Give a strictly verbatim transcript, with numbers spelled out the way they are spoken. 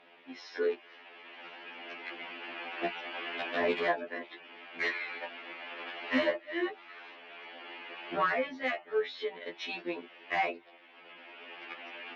You sleep. I get it. Why is that person achieving A?